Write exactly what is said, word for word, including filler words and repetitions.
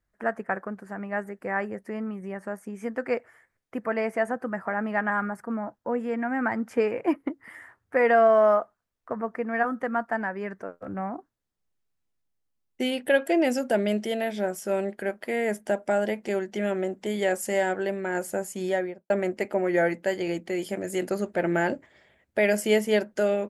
platicar con tus amigas de que, ay, estoy en mis días o así. Siento que, tipo, le decías a tu mejor amiga nada más como, oye, no me manché, pero como que no era un tema tan abierto, ¿no? Sí, creo que en eso también tienes razón. Creo que está padre que últimamente ya se hable más así abiertamente como yo ahorita llegué y te dije me siento súper mal, pero sí es cierto